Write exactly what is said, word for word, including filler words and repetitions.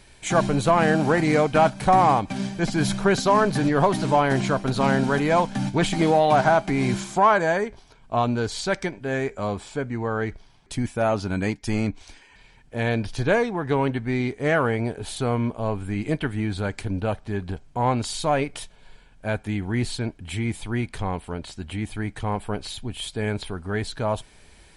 Sharpens Iron Radio dot com. This is Chris Arnzen, your host of Iron Sharpens Iron Radio, wishing you all a happy Friday on the second day of February two thousand eighteen. And today we're going to be airing some of the interviews I conducted on site at the recent G three conference, the G three conference, which stands for Grace Gospel